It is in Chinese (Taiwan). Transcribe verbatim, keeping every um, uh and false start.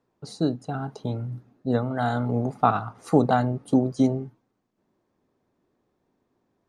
多氏家庭仍然无法负担租金